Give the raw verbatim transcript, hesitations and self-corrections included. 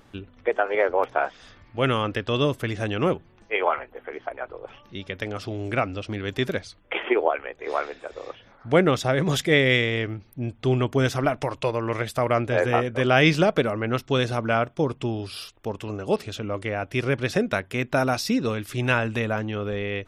¿Qué tal, Miguel? ¿Cómo estás? Bueno, ante todo, feliz año nuevo. Igualmente, feliz año a todos. Y que tengas un gran dos mil veintitrés. Igualmente, igualmente a todos. Bueno, sabemos que tú no puedes hablar por todos los restaurantes de, de la isla, pero al menos puedes hablar por tus por tus negocios, en lo que a ti representa. ¿Qué tal ha sido el final del año de,